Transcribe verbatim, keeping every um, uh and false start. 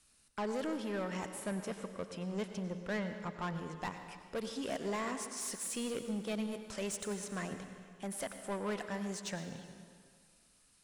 Our little hero had some difficulty in lifting the burden upon his back, but he at last succeeded in getting it placed to his mind and set forward on his journey.